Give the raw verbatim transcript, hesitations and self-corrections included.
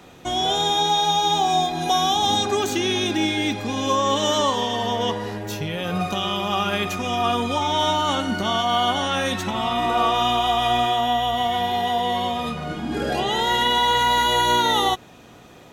毛主席的歌，千代传，万代唱。